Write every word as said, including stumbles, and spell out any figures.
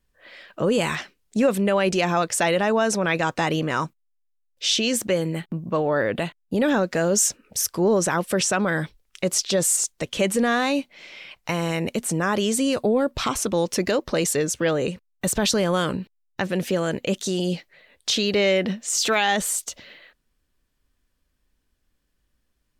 Oh yeah, you have no idea how excited I was when I got that email. She's been bored. You know how it goes. School's out for summer. It's just the kids and I, and it's not easy or possible to go places, really, especially alone. I've been feeling icky, cheated, stressed.